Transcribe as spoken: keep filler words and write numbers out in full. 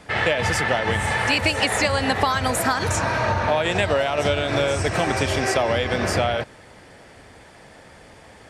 Yeah, it's just a great win. Do you think you're still in the finals hunt? Oh, you're never out of it, and the, the competition's so even, so...